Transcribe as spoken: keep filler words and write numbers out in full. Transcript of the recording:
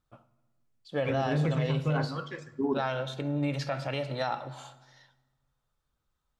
Es Que verdad, tener eso que me pesadillas todas las dices. noches, seguro. Claro, es que ni descansarías ni nada. Uf.